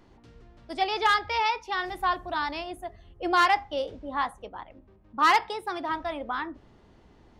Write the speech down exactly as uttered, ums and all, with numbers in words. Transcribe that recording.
तो चलिए जानते हैं छियानवे साल पुराने इस इमारत के इतिहास के बारे में। भारत के संविधान का निर्माण